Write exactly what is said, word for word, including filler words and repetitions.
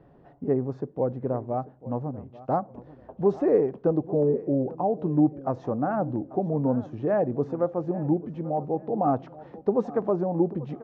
e aí você pode gravar novamente, tá? Você, estando com o auto loop acionado, como o nome sugere, você vai fazer um loop de modo automático. Então, você quer fazer um loop de